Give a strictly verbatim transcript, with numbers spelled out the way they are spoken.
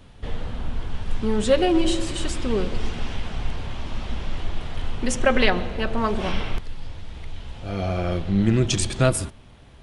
Неужели они еще существуют? Без проблем, я помогу вам. А, минут через пятнадцать.